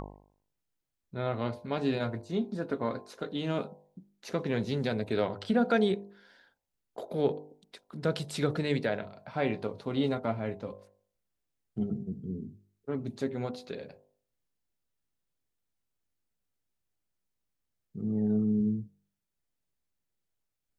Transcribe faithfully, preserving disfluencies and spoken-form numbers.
なんか、マジでなんか神社とか近、家の近くには神社なんだけど、明らかにここだけ違くねみたいな、入ると、鳥居の中に入ると、うんうんうん。これぶっちゃけ思ってて、うーん。